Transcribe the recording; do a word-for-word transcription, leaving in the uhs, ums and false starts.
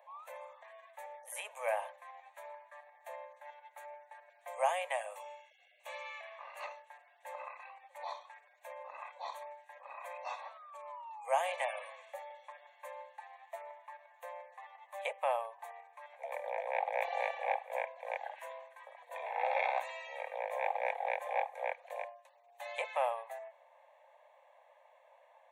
Zebra, rhino, rhino, hippo, hippo.